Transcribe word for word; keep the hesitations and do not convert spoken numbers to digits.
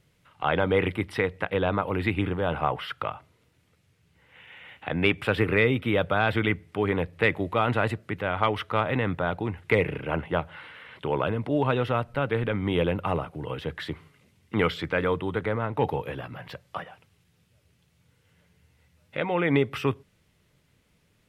Aina merkitsee, että elämä olisi hirveän hauskaa. Hän nipsasi reikiä pääsylippuihin, ettei kukaan saisi pitää hauskaa enempää kuin kerran, ja tuollainen puuha jo saattaa tehdä mielen alakuloiseksi, jos sitä joutuu tekemään koko elämänsä ajan. Hemuli nipsut